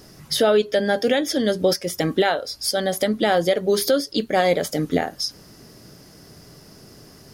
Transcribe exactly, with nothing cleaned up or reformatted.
Su hábitat natural son los bosques templados, zonas templadas de arbustos y praderas templadas.